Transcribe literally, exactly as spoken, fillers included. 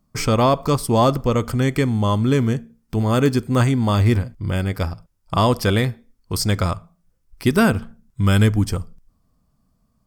شراب کا سواد پرکھنے کے معاملے میں تمہارے جتنا ہی ماہر ہے، میں نے کہا۔ آؤ چلیں، اس نے کہا۔ کدھر؟ میں نے پوچھا۔